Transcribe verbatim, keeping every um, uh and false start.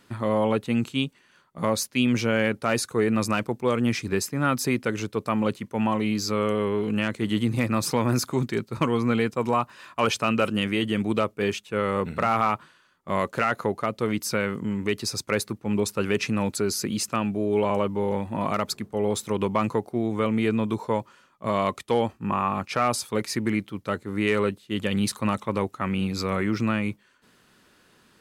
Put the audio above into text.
letenky s tým, že Thajsko je jedna z najpopulárnejších destinácií, takže to tam letí pomaly z nejakej dediny aj na Slovensku, tieto rôzne lietadlá, ale štandardne Viedeň, Budapešť, mm. Praha, Krakov, Katovice, viete sa s prestupom dostať väčšinou cez Istanbul alebo arabský poloostrov do Bangkoku veľmi jednoducho. Kto má čas, flexibilitu, tak vie letieť aj nízkonákladovkami z južnej